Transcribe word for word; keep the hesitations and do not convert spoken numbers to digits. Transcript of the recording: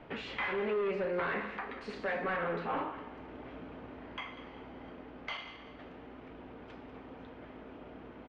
I'm going to use a knife to spread mine on top.